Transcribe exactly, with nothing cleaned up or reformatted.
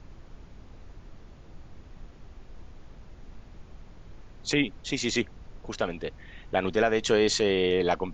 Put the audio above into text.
Sí, sí, sí, sí, justamente. La Nutella, de hecho, es eh, la,